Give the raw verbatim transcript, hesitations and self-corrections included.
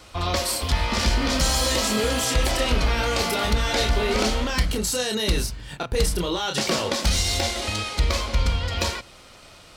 Knowledge moves shifting aerodynamically. My concern is epistemological.